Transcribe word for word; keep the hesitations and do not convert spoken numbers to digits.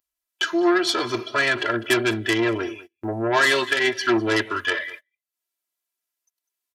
Tours of the plant are given daily, Memorial Day through Labor Day.